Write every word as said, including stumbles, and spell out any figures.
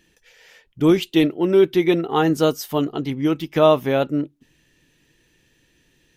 Durch den unnötigen Einsatz von Antibiotika werden